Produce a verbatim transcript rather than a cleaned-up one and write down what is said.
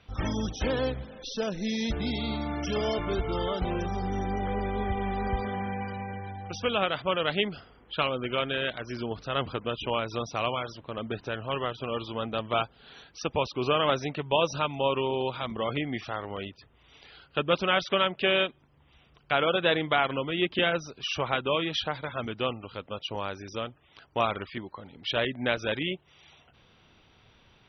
کوچه شهیدی جاودانه. بسم الله الرحمن الرحیم. شنوندگان عزیز و محترم، خدمت شما عزیزان سلام عرض می‌کنم. بهترین ها رو براتون آرزومندم و سپاسگزارم از اینکه باز هم ما رو همراهی می‌فرمایید. خدمتتون عرض کنم که قراره در این برنامه یکی از شهدای شهر همدان رو خدمت شما عزیزان معرفی بکنیم. شهید نظری